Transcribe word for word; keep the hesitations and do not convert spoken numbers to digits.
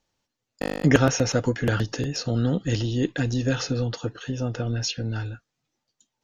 Grâce à sa popularité, son nom est lié à diverses entreprises internationales.